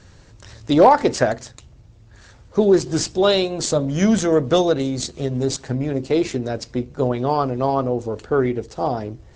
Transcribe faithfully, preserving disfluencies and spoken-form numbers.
The architect, who is displaying some user abilities in this communication that's be going on and on over a period of time,